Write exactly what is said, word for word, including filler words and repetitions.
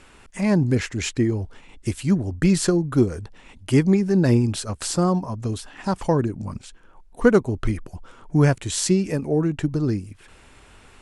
And, Mister Steele, if you will be so good, give me the names of some of those half-hearted ones, critical people who have to see in order to believe.